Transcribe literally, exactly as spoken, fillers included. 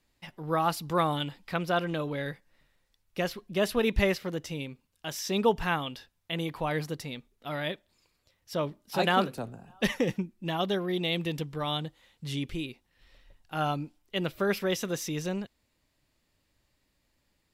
Ross Braun comes out of nowhere. Guess guess what he pays for the team? A single pound, and he acquires the team. All right. So so I now could have done that. Now they're renamed into Braun G P. Um, in the first race of the season,